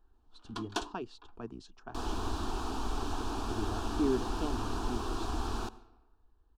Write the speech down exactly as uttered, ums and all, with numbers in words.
was to be enticed by these attractions. He did not fear the family of Jesus.